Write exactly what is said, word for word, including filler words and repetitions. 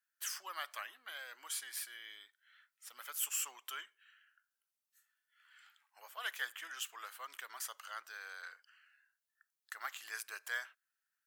fou un matin, mais moi, c'est, c'est ça m'a fait sursauter. On va faire le calcul juste pour le fun, comment ça prend de... Comment qu'il laisse de temps